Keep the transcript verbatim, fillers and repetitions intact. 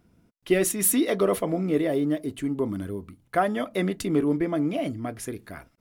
K I C C e gorofa mong'ere ahinya e chuny boma Nairobi. Kanyo emitime rombe mang'eny mag sirkal.